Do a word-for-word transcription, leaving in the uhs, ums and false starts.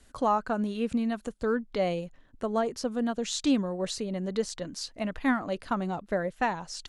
o'clock on the evening of the third day, the lights of another steamer were seen in the distance, and apparently coming up very fast.